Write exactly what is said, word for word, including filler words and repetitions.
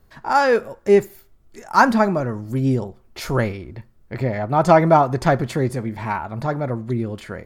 Uh, if I'm talking about a real trade, okay, I'm not talking about the type of trades that we've had. I'm talking about a real trade.